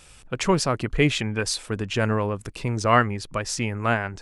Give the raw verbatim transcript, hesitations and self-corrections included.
A choice occupation this for the general of the king's armies by sea and land.